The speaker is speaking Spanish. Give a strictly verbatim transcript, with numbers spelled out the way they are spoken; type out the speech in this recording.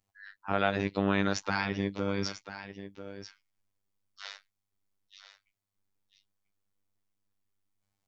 hablar así como de nostalgia y todo eso. Nostalgia y todo eso.